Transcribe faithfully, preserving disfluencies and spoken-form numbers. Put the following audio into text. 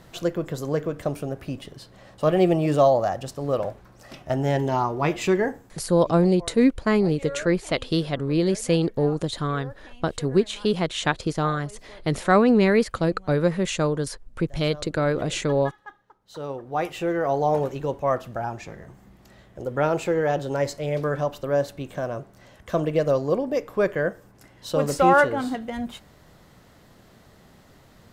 liquid because the liquid comes from the peaches. So I didn't even use all of that, just a little. And then uh, white sugar. Saw only too plainly the truth that he had really seen all the time, but to which he had shut his eyes, and throwing Mary's cloak over her shoulders, prepared to go ashore. So white sugar along with equal parts brown sugar. And the brown sugar adds a nice amber, helps the recipe kind of come together a little bit quicker. So would the sorghum have been